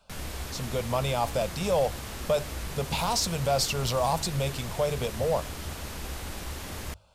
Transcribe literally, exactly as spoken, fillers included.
some good money off that deal, but the passive investors are often making quite a bit more.